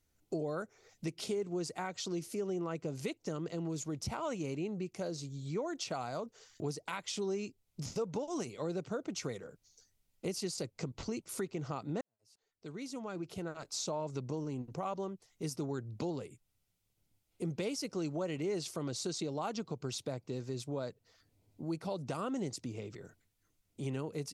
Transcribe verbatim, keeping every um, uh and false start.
Or the kid was actually feeling like a victim and was retaliating because your child was actually the bully or the perpetrator. It's just a complete freaking hot mess. The reason why we cannot solve the bullying problem is the word bully. And basically what it is from a sociological perspective is what we call dominance behavior. You know, it's